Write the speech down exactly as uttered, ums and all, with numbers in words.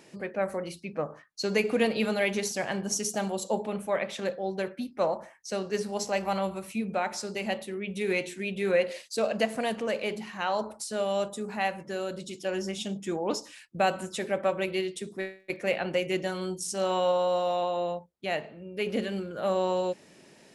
prepare for these people. So they couldn't even register, and the system was open for actually older people. So this was like one of a few bugs. So they had to redo it, redo it. So definitely it helped uh, to have the digitalization tools, but the Czech Republic did it too quickly, and they didn't, uh, yeah, they didn't, uh,